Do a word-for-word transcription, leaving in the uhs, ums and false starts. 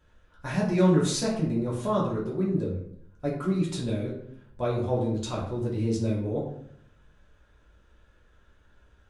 I had the honour of seconding your father at the Wyndham. I grieve to know, by your holding the title, that he is no more.